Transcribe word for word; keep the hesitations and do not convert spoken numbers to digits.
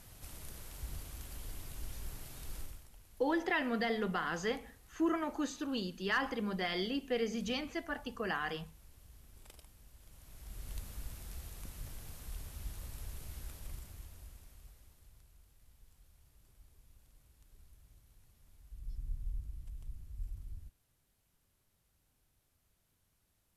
Oltre al modello base, furono costruiti altri modelli per esigenze particolari.